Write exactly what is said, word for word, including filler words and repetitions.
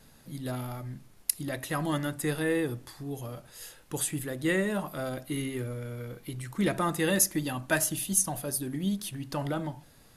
Il a, il a clairement un intérêt pour euh, poursuivre la guerre, euh, et, euh, et du coup, il n'a pas intérêt à ce qu'il y ait un pacifiste en face de lui qui lui tende la main.